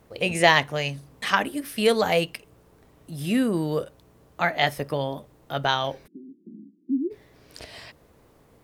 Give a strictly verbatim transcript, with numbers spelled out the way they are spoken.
Exactly. How do you feel like you are ethical about